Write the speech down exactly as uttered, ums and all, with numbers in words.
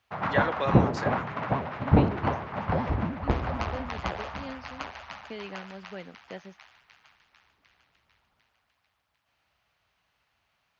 Ya lo podemos hacer. Ok, listo. Entonces yo pienso que digamos, bueno, te haces